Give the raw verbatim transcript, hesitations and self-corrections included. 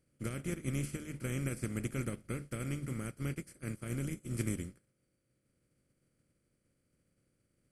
Gautier initially trained as a medical doctor, turning to mathematics and finally engineering.